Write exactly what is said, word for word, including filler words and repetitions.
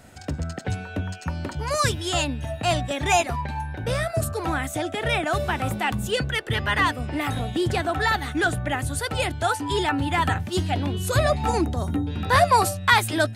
Muy bien, el guerrero. Veamos cómo hace el guerrero para estar siempre preparado. La rodilla doblada, los brazos abiertos y la mirada fija en un solo punto. ¡Vamos, hazlo!